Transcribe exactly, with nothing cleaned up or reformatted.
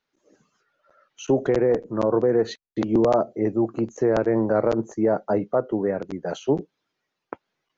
Zuk ere norbere zilua edukitzearen garrantzia aipatu behar didazu?